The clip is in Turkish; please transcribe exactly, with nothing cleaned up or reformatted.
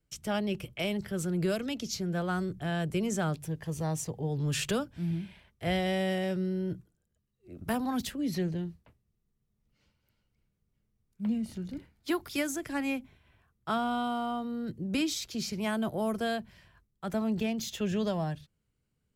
Titanic enkazını görmek için dalan e, denizaltı kazası olmuştu. Hı hı. E, ben buna çok üzüldüm. Niye üzüldün? Yok yazık hani um, beş kişi yani orada adamın genç çocuğu da var.